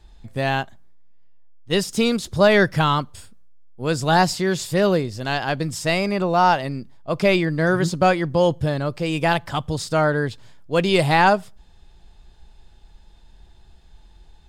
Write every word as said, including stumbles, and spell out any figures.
like that. This team's player comp was last year's Phillies, and I, I've been saying it a lot. And, okay, you're nervous mm-hmm. about your bullpen. Okay, you got a couple starters. What do you have?